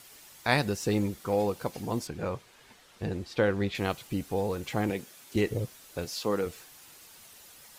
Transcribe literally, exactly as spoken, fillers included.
I had the same goal a couple months ago and started reaching out to people and trying to get yeah. a sort of